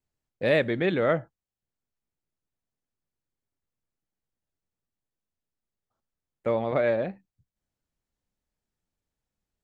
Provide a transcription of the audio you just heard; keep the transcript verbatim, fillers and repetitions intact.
É, bem melhor. Então, é.